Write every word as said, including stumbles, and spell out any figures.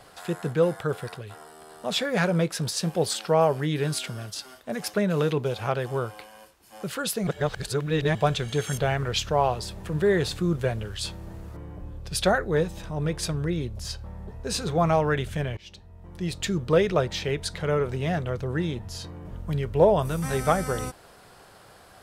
fit the bill perfectly. I'll show you how to make some simple straw reed instruments and explain a little bit how they work. The first thing is a bunch of different diameter straws from various food vendors. To start with, I'll make some reeds. This is one already finished. These two blade-like shapes cut out of the end are the reeds. When you blow on them, they vibrate.